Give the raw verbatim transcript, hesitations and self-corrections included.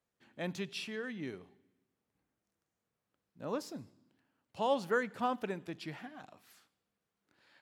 and to cheer you. Now listen, Paul's very confident that you have.